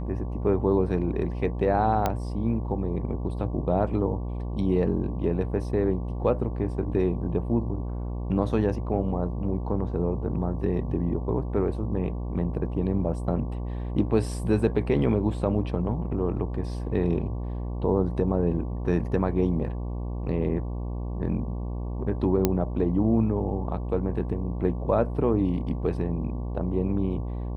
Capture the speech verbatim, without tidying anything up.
de ese tipo de juegos. El, el G T A cinco me, me gusta jugarlo, y el, y el F C veinticuatro, que es el de, el de fútbol. No soy así como más muy conocedor de, más de, de videojuegos, pero esos me, me entretienen bastante. Y pues desde pequeño me gusta mucho, ¿no? Lo, lo que es eh, todo el tema del, del tema gamer. Eh, en, tuve una Play uno, actualmente tengo un Play cuatro, y, y pues en, también mi,